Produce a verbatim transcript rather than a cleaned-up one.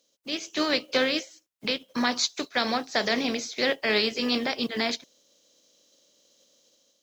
These two victories did much to promote Southern Hemisphere racing in the international.